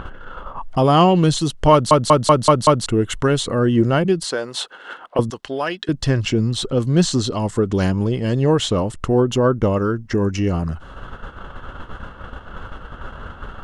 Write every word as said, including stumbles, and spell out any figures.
Allow Missus Pods to express our united sense of the polite attentions of Missus Alfred Lamley and yourself towards our daughter Georgiana.